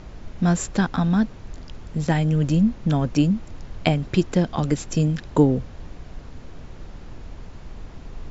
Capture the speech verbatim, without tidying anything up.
Mustaq Ahmad, Zainudin Nordin, and Peter Augustine Goh.